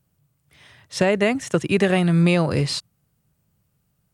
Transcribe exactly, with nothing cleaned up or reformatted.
Zij denkt dat iedereen een meel is.